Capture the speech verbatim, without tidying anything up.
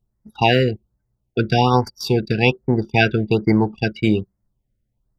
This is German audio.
Fall und darauf zur direkten Gefährdung der Demokratie.